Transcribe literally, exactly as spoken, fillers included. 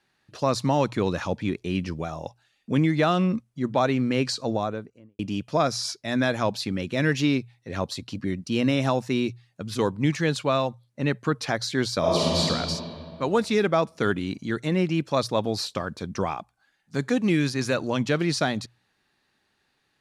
plus molecule to help you age well. When you're young, your body makes a lot of N A D plus, and that helps you make energy. It helps you keep your D N A healthy, absorb nutrients well, and it protects your cells from stress. But once you hit about thirty, your N A D plus levels start to drop. The good news is that longevity scientists